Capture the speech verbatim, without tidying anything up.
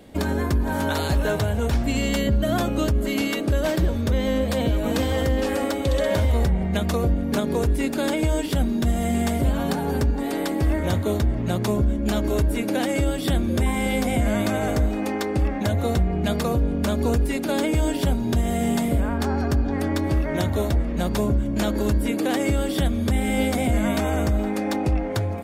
Nako, nako tika yo jamais. Nako, nako, nako tika yo jamais. Nako, nako, nako tika yo jamais. Nako, nako, nako tika yo jamais.